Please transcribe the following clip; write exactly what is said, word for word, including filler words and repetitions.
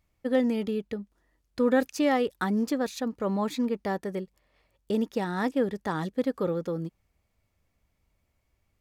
കൾ നേടിയിട്ടും തുടർച്ചയായി അഞ്ച് വർഷം പ്രൊമോഷൻ കിട്ടാത്തതിൽ എനിക്ക് ആകെ ഒരു താൽപര്യക്കുറവ് തോന്നി.